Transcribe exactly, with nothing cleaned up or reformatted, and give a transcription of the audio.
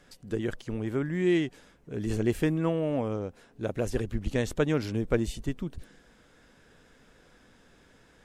d'ailleurs qui ont évolué, les allées Fénelon, euh, la place des Républicains espagnols, je ne vais pas les citer toutes.